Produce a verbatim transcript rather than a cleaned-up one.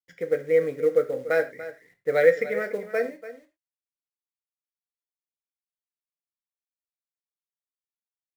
Es que perdí a mi grupo de combate. ¿Te parece que me acompañe?